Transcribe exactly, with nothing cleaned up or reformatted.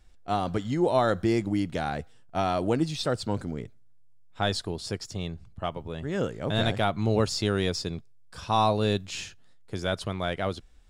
Uh, but you are a big weed guy. Uh, when did you start smoking weed? High school, sixteen, probably. Really? Okay. And then it got more serious in college because that's when like I was